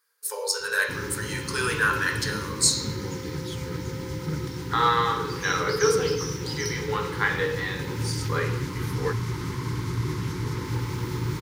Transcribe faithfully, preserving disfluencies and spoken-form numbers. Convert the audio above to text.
falls into that group for you. Clearly not Mac Jones. Um, no, it feels like Q B one kind of ends like before.